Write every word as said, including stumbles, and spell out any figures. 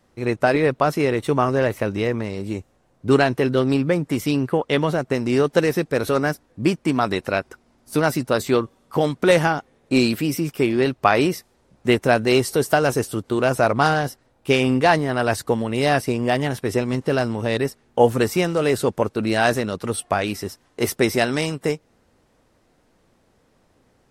Secretario de Paz y Derechos Humanos de la Alcaldía de Medellín. Durante el dos mil veinticinco hemos atendido trece personas víctimas de trata. Es una situación compleja y difícil que vive el país. Detrás de esto están las estructuras armadas que engañan a las comunidades y engañan especialmente a las mujeres, ofreciéndoles oportunidades en otros países, especialmente